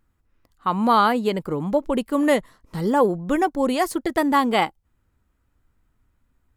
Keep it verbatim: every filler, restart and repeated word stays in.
அம்மா எனக்கு ரொம்ப பிடிக்கும்னு நல்லா உப்பின பூரியா சுட்டு தந்தாங்க.